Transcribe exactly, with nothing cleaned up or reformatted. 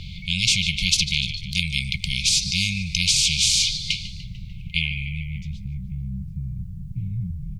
Unless you're depressed about them being depressed, then this is...